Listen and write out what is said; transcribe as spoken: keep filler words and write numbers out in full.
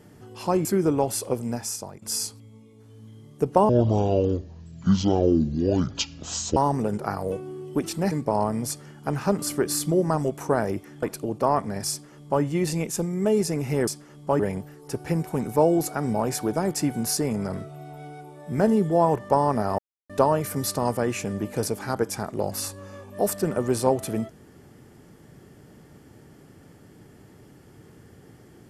Hide through the loss of nest sites. The barn owl is our white farmland owl, which nests in barns and hunts for its small mammal prey, light or darkness, by using its amazing hearing by hearing to pinpoint voles and mice without even seeing them. Many wild barn owls die from starvation because of habitat loss, often a result of